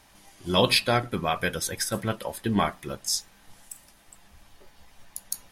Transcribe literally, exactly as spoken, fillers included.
Lautstark bewarb er das Extrablatt auf dem Marktplatz.